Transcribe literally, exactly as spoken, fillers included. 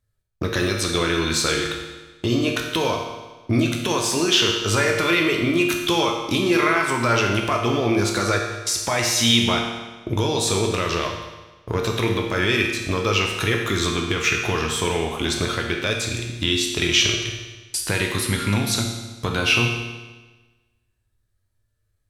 Наконец заговорил лесовик. И никто, никто, слышишь, за это время никто и ни разу даже не подумал мне сказать «спасибо». Голос его дрожал. В это трудно поверить, но даже в крепкой задубевшей коже суровых лесных обитателей есть трещинки. Старик усмехнулся, подошел